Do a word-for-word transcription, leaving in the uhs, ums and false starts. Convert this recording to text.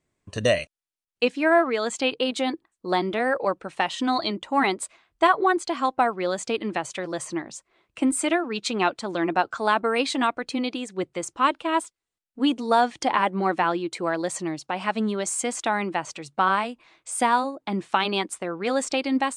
today. If you're a real estate agent, lender, or professional in Torrance that wants to help our real estate investor listeners, consider reaching out to learn about collaboration opportunities with this podcast. We'd love to add more value to our listeners by having you assist our investors buy, sell, and finance their real estate investments